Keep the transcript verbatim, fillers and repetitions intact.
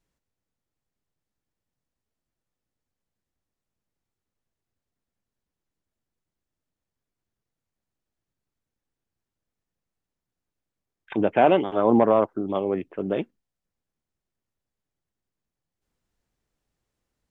ده فعلا انا اول مره اعرف المعلومه دي، تصدقي؟